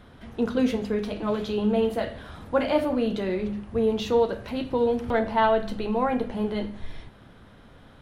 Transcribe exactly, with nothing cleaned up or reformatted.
Inclusion through technology means that whatever we do, we ensure that people are empowered to be more independent,